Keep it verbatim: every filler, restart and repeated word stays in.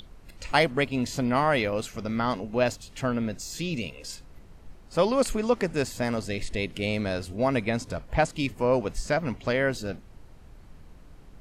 tie-breaking scenarios for the Mountain West tournament seedings. So, Lewis, we look at this San Jose State game as one against a pesky foe with seven players that